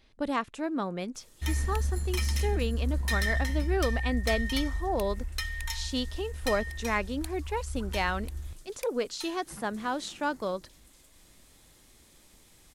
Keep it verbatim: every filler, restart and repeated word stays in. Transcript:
But after a moment, he saw something stirring in a corner of the room, and then behold, she came forth dragging her dressing gown, into which she had somehow struggled.